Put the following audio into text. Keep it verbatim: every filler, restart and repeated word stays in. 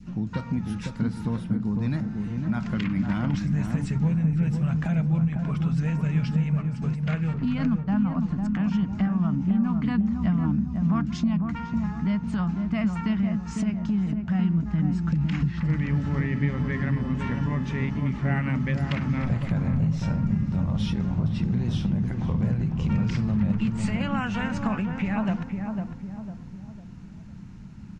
utakmicu četrdeset osme godine na Kalemegdanu. šezdeset treće godine igrali smo na Karaburmi, pošto Zvezda još nije imala svoj stadion. I jednog dana otac kaže, evo vam vinograd, evo vam voćnjak, deco, testere, sekire, pravimo tenisko igralište. Prvi ugovor je bio dve gramofonske ploče i hrana besplatna. Pekare nisam donosio kući, bili su nekako veliki, mrzilo me. I cela ženska olimpijada.